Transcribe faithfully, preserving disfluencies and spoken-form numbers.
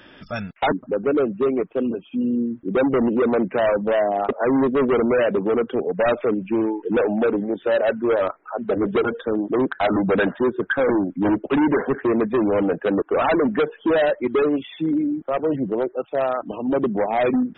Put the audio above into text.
Maganar janye tallafi idan ba mu iya manta ba an yi gwagwarmaya da gwamnatin Obasanjo na Umaru Musa Yar'adua har da majalatan mun kalubalance su kan yunkuri da suka yi na janye wannan tallafi. A halin gaskiya idan shi sabon shugaban ƙasa Muhammadu Buhari